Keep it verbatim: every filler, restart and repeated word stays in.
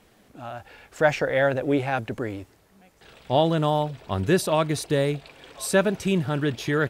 uh, fresher air that we have to breathe. All in all, on this August day, seventeen hundred Cherokee